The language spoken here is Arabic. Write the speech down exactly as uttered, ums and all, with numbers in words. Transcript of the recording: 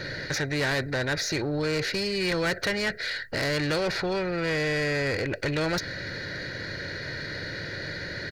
دي عاد بقى نفسي. وفي هوايات تانية آه، اللي هو فور آه، اللي هو مثلا